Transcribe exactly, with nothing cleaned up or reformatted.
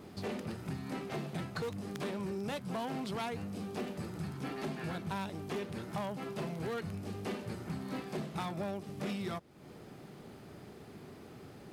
Cook them neck bones right. When I get off from work, I won't be a